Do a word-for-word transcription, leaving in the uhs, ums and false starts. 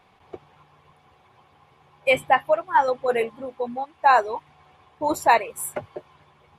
Está formado por el grupo montado "Húsares".